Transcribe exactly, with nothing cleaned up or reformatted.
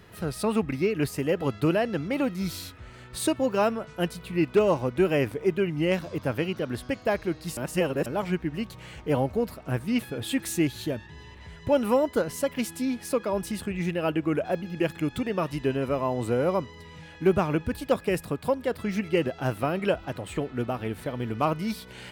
sans oublier le célèbre Dolan Melody. Ce programme, intitulé D'or, de rêve et de lumière, est un véritable spectacle qui s'insère dans un large public et rencontre un vif succès. Point de vente, Sacristie, cent quarante-six rue du Général de Gaulle à Billy-Berclos tous les mardis de neuf heures à onze heures. Le bar Le Petit Orchestre, trente-quatre rue Jules Guesde à Vingles. Attention, le bar est fermé le mardi.